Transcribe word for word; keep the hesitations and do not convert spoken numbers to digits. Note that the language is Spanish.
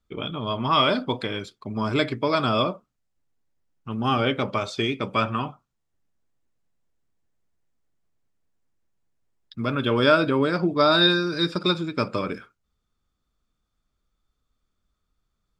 Y bueno, vamos a ver, porque es- como es el equipo ganador, vamos a ver, capaz sí, capaz no. Bueno, yo voy a, yo voy a jugar e- esa clasificatoria.